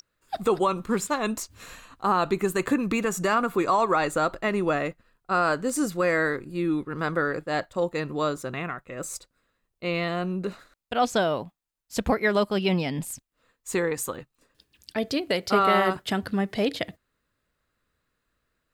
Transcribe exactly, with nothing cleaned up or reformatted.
the one percent, uh, because they couldn't beat us down if we all rise up. Anyway, uh, this is where you remember that Tolkien was an anarchist. And... But also, support your local unions. Seriously. I do. They take uh, a chunk of my paycheck.